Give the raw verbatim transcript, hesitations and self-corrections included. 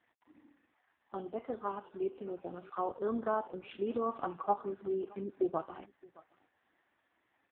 Von Beckerath lebte mit seiner Frau Irmgard in Schledorf am Kochelsee in Oberbayern.